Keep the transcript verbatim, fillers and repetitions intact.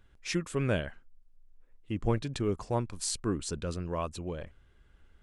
Shoot from there." He pointed to a clump of spruce a dozen rods away.